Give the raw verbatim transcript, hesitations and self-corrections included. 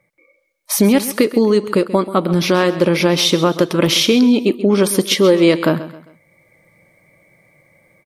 С мерзкой улыбкой он обнажает дрожащего от отвращения и ужаса человека.